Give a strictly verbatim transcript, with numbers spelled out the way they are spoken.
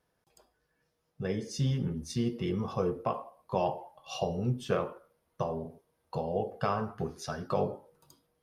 你知唔知點去北角孔雀道嗰間缽仔糕